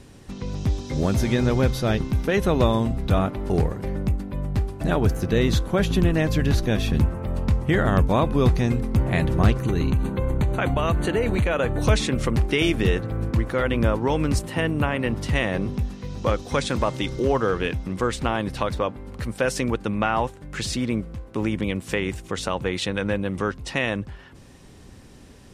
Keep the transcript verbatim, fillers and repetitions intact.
Once again, the website, faith alone dot org. Now with today's question and answer discussion, here are Bob Wilkin and Mike Lee. Hi, Bob. Today we got a question from David regarding uh, Romans ten, nine, and ten. A question about the order of it. In verse nine, it talks about confessing with the mouth, preceding believing in faith for salvation. And then in verse ten,